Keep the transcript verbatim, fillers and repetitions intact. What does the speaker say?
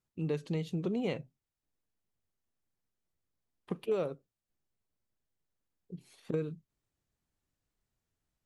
Destination तो नहीं है? पक्की बात? फिर